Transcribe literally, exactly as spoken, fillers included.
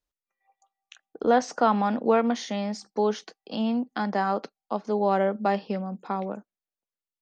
Less common were machines pushed in and out of the water by human power.